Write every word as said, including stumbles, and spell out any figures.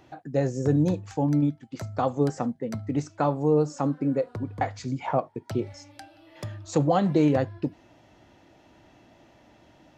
there's a need for me to discover something, to discover something that would actually help the kids. So one day I took